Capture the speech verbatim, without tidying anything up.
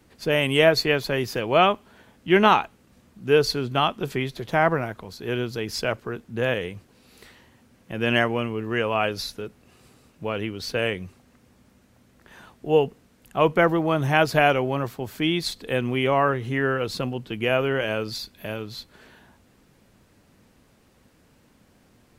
saying, yes, yes, he said, well, you're not. This is not the Feast of Tabernacles. It is a separate day. And then everyone would realize that what he was saying. Well, I hope everyone has had a wonderful feast, and we are here assembled together as as